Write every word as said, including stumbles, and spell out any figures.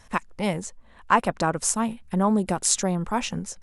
Fact is, I kept out of sight and only got stray impressions.